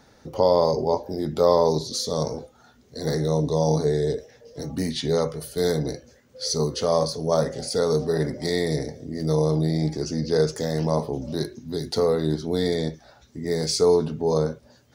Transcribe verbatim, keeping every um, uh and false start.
Paul walking your dogs or something, and they gonna go ahead and beat you up and film it so Charleston White can celebrate again, you know what I mean? Because he just came off a bit victorious win against Soulja Boy.